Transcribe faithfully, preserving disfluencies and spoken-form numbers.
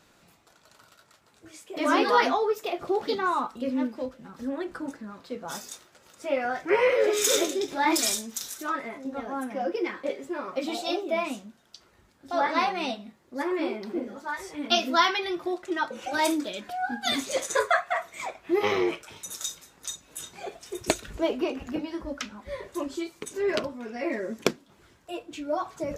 Why do I always get a coconut? You have coconut. I don't like coconut. Too bad. Sarah, like, this, this is lemon. Do you want it? No, no it's coconut. It's not. It's the same thing. It's lemon. Lemon. Lemon. It's, lemon. It's lemon and coconut blended. Wait, give, give me the coconut. Oh, she threw it over there. It dropped out